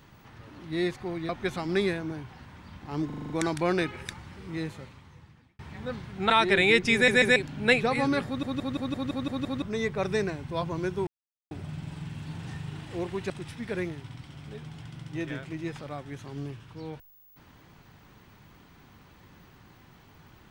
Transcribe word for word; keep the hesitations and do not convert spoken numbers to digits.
ये इसको ये आपके सामने ही है, मैं I am gonna burn it. ये सर ना करेंगे चीज़ें नहीं, जब हमें खुद खुद खुद खुद खुद खुद खुद खुद नहीं ये कर देना है तो आप हमें तो और कुछ कुछ भी करेंगे। ये देख लीजिए सर आपके सामने को